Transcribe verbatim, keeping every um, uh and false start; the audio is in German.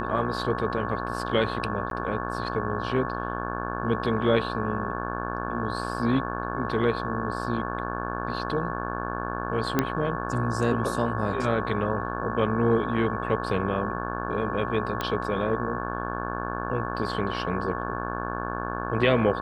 Arne Slot hat einfach das Gleiche gemacht. Er hat sich dann arrangiert mit den gleichen Musik, mit der gleichen Musikdichtung. Weißt du, wie ich meine? Denselben Song halt. Ja, genau. Aber nur Jürgen Klopp seinen Namen äh, erwähnt anstatt seinen eigenen. Und das finde ich schon sehr cool. Und die haben auch